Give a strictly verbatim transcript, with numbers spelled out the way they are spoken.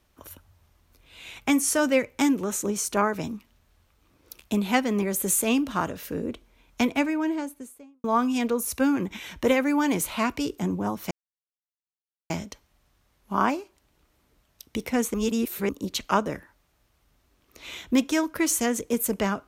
And so they're endlessly starving. In heaven, there's the same pot of food, and everyone has the same long-handled spoon, but everyone is happy and well-fed. Why? Because they eat from each other. McGilchrist says it's about